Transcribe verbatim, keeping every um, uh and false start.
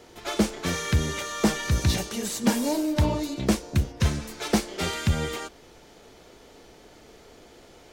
C'è più smania in noi.